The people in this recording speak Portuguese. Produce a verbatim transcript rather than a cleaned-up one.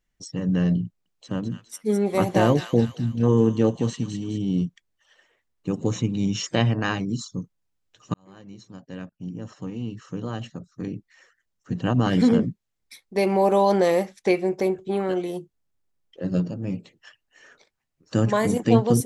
ansiedade, sabe? Sim, Até o verdade. ponto de eu, de eu conseguir, de eu conseguir externar isso, falar nisso na terapia, foi, foi lasca, foi, foi trabalho, sabe? Demorou, né? Teve um tempinho ali. Exatamente. Então, Mas tipo, tem então tudo. você